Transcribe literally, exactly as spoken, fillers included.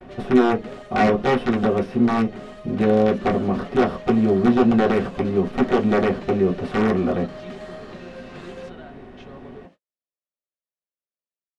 او تاسو دغه سیمې د پرمختیا خپل یو ویژن لرئ، خپل یو فکر لرئ، خپل یو تصور لرئ.